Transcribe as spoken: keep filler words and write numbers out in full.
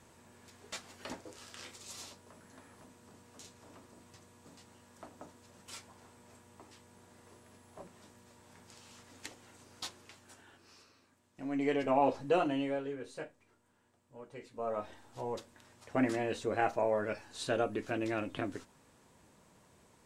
And when you get it all done, then you gotta leave it set. Oh, it takes about a, oh, twenty minutes to a half hour to set up, depending on the temperature.